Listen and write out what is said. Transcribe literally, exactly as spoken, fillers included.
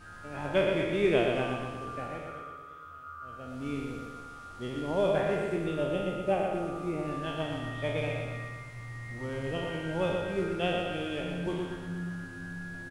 حاجات كتيرة يعني بتاعت أغنيه، لأن هو بحس إن الأغاني بتاعته فيها نغم شجرة، ورغم إن هو كتير ناس